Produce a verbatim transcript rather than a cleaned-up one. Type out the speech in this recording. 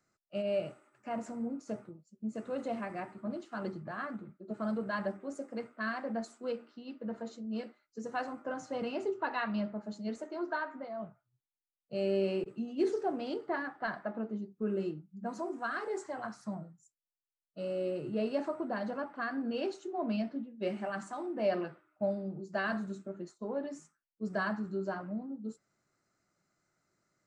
É, cara, são muitos setores. Você tem setor de R H, que quando a gente fala de dado, eu estou falando do dado da tua secretária, da sua equipe, da faxineira. Se você faz uma transferência de pagamento para a faxineira, você tem os dados dela. É, e isso também está tá, tá protegido por lei. Então, são várias relações. É, e aí, a faculdade, ela está, neste momento, de ver a relação dela com os dados dos professores, os dados dos alunos, dos